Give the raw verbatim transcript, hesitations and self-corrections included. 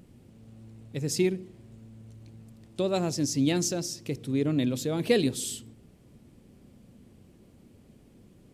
Es decir, todas las enseñanzas que estuvieron en los evangelios.